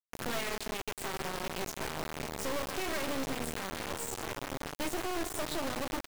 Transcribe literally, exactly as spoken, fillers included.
player to make it sound more useful. So let's get right into these topics. Physical and social level